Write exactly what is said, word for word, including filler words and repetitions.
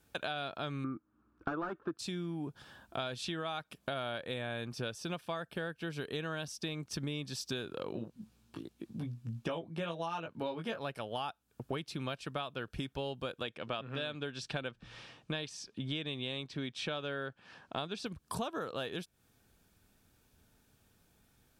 Uh, um, I like the two uh, She-Ra uh, and uh, Cinefar characters are interesting to me. Just to, uh, we don't get a lot of, well, we get like a lot, way too much about their people, but like about mm-hmm. them, they're just kind of nice yin and yang to each other. Um, there's some clever, like there's